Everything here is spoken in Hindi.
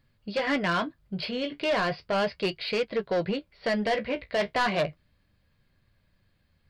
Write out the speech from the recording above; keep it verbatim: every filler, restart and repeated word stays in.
यह नाम झील के आसपास के क्षेत्र को भी संदर्भित करता है।